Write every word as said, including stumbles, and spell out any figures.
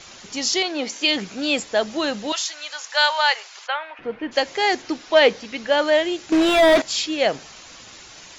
В течение всех дней с тобой больше не разговаривать, потому что ты такая тупая, тебе говорить не о чем.